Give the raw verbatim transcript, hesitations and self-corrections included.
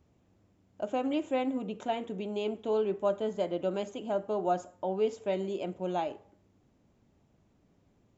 a family friend who declined to be named told reporters that the domestic helper was always friendly and polite